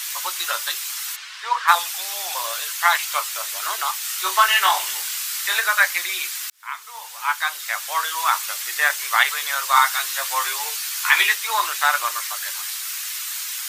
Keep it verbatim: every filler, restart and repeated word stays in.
कतितिर चाहिँ त्यो खालको इन्फ्रास्ट्रक्चर भनौँ न त्यो पनि नहुनु। त्यसले गर्दाखेरि हाम्रो आकांक्षा बढ्यो, हाम्रो विद्यार्थी भाइ बहिनीहरूको आकांक्षा बढ्यो, हामीले त्यो अनुसार गर्न सकेनौँ।